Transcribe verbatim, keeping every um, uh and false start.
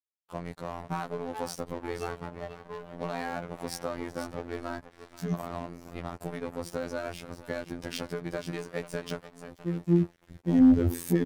Amik a háború okozta problémák, olajár okozta hirtelen problémák, a nyilván Covid okozta lezárások, azok eltűntek, stb. Tehát hogy ez egyszer csak